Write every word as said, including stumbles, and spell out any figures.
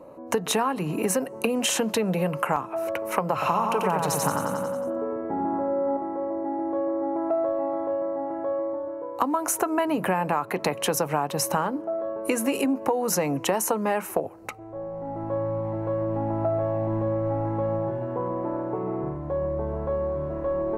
The jali is an ancient Indian craft from the heart of Rajasthan. Amongst the many grand architectures of Rajasthan is the imposing Jaisalmer Fort.